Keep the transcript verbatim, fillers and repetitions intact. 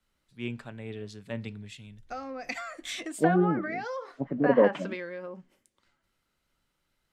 reincarnated as a vending machine. Oh my, is that one real? That has to be real.